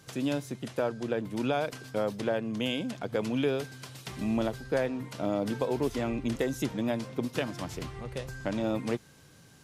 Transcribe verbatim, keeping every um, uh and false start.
Sebenarnya sekitar bulan Julai, uh, bulan Mei akan mula melakukan uh, libat urus yang intensif dengan kementerian masing-masing. Okay. Kerana mereka